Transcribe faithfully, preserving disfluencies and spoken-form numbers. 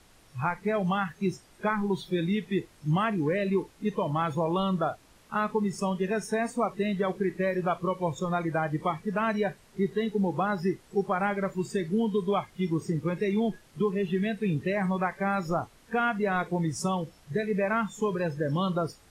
Raquel Marques, Carlos Felipe, Mário Hélio e Tomás Holanda. A comissão de recesso atende ao critério da proporcionalidade partidária e tem como base o parágrafo segundo do artigo cinquenta e um do Regimento Interno da Casa. Cabe à comissão deliberar sobre as demandas